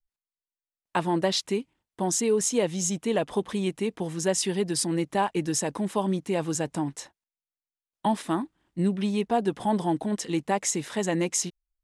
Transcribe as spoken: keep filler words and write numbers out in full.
Avant d'acheter, pensez aussi à visiter la propriété pour vous assurer de son état et de sa conformité à vos attentes. Enfin, n'oubliez pas de prendre en compte les taxes et frais annexes